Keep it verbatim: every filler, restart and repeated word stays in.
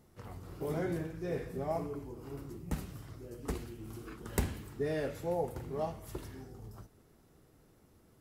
네, 야. 네, 소, 라.